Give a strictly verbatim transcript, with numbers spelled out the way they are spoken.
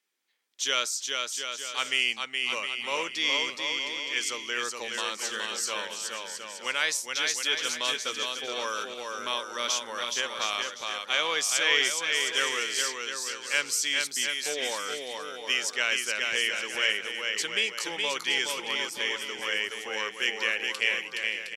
Just, just, just, I mean, I mean, look, Modi is a lyrical monster in his own. When I when just I did the month of the four Mount Rushmore of hip hop, I always say there was M Cs before these guys that paved the way. To me, Kool Moe Dee is the one who paved the way for Big Daddy Kane.